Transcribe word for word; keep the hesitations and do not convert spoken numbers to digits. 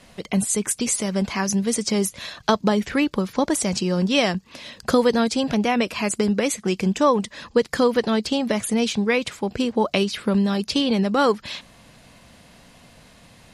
sixty-seven thousand visitors, up by three point four percent year-on-year. COVID nineteen pandemic has been basically controlled, with COVID nineteen vaccination rate for people aged from nineteen and above